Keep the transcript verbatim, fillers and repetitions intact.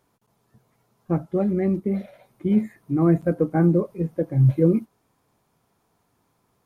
Actualmente, Kiss no está tocando esta canción.